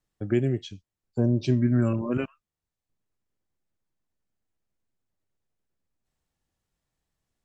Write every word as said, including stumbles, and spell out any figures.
Benim için. Senin için bilmiyorum öyle mi?